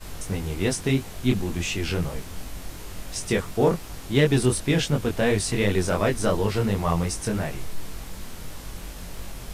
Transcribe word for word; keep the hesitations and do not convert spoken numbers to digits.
с невестой и будущей женой. С тех пор я безуспешно пытаюсь реализовать заложенный мамой сценарий.